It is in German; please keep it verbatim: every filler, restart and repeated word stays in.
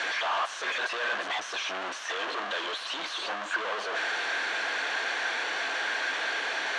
Staatssekretärin im Hessischen Ministerium der Justiz und für